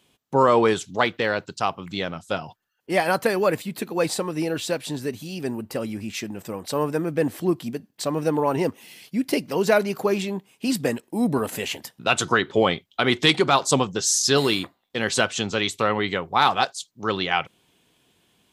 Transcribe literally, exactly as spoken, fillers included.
Burrow is right there at the top of the N F L. Yeah, and I'll tell you what, if you took away some of the interceptions that he even would tell you he shouldn't have thrown, some of them have been fluky, but some of them are on him. You take those out of the equation, he's been uber efficient. That's a great point. I mean, think about some of the silly interceptions that he's thrown where you go, wow, that's really out of